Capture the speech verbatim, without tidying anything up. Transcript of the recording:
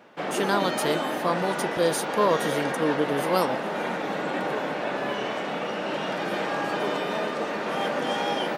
Functionality for multiplayer support is included as well.